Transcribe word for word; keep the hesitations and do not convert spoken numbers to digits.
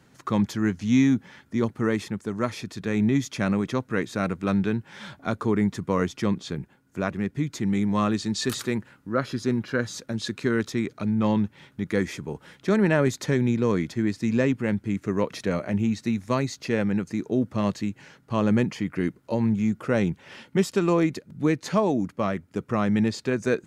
I've come to review the operation of the Russia Today news channel, which operates out of London, according to Boris Johnson. Vladimir Putin, meanwhile, is insisting Russia's interests and security are non-negotiable. Joining me now is Tony Lloyd, who is the Labour M P for Rochdale, and he's the Vice Chairman of the All-Party Parliamentary Group on Ukraine. Mister Lloyd, we're told by the Prime Minister that